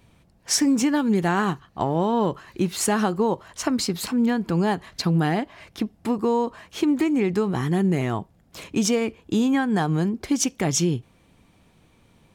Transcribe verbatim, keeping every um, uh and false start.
승진합니다. 어, 입사하고 삼십삼 년 동안 정말 기쁘고 힘든 일도 많았네요. 이제 이 년 남은 퇴직까지